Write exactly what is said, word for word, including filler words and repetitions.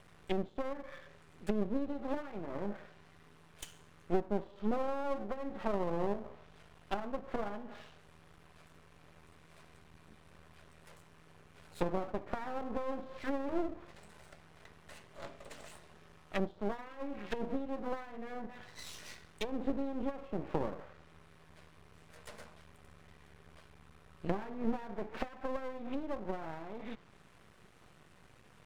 Insert the heated liner with a small vent hole on the front so that the column goes through, and slide the heated liner into the injection port. Now you have the capillary needle guide